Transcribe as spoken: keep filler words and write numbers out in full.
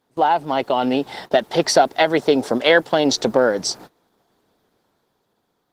lav mic on me that picks up everything from airplanes to birds.